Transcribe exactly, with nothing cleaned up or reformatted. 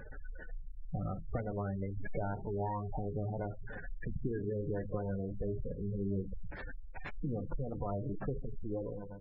Uh, a friend of mine named Scott Wong had a computer really great brand in his basement, and he was, you know, cannibalizing Christmas together.